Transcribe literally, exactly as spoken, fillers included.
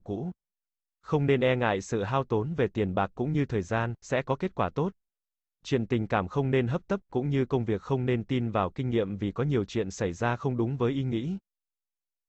cũ. Không nên e ngại sự hao tốn về tiền bạc cũng như thời gian, sẽ có kết quả tốt. Chuyện tình cảm không nên hấp tấp, cũng như công việc không nên tin vào kinh nghiệm vì có nhiều chuyện xảy ra không đúng với ý nghĩ.